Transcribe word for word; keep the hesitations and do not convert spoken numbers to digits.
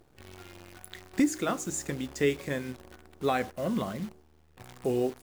These classes can be taken live online or